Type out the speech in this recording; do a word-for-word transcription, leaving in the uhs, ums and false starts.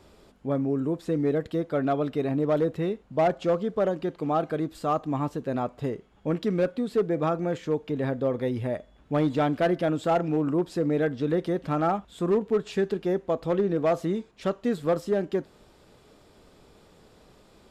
वह मूल रूप से मेरठ के कर्णावल के रहने वाले थे। बाद चौकी पर अंकित कुमार करीब सात माह से तैनात थे। उनकी मृत्यु से विभाग में शोक की लहर दौड़ गई है। वहीं जानकारी के अनुसार मूल रूप से मेरठ जिले के थाना सुरूरपुर क्षेत्र के पथौली निवासी छत्तीस वर्षीय अंकित